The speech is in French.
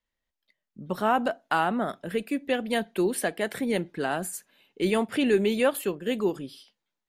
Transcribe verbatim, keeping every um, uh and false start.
Brabham récupère bientôt sa quatrième place, ayant pris le meilleur sur Gregory.